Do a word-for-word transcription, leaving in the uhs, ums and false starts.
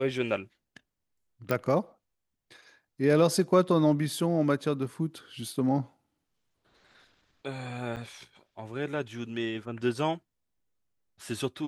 régional. D'accord. Et alors, c'est quoi ton ambition en matière de foot, justement? Euh, En vrai, là, du haut de mes vingt-deux ans, c'est surtout